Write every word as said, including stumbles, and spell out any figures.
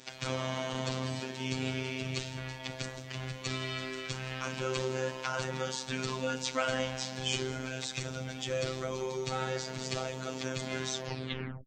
company. I know that I must do what's right, sure as Kilimanjaro rises like Olympus.